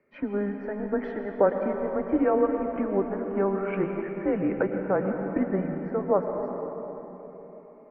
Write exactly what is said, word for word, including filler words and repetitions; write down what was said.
Заканчиваются небольшими партиями материалов, непригодных для вооруженных целей, а детали придаются гласности.